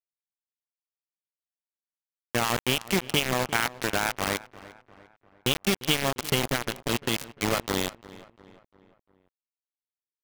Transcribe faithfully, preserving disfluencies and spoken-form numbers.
Now, E Q chemo after that, like, E Q chemo changed out the PlayStation two, I believe.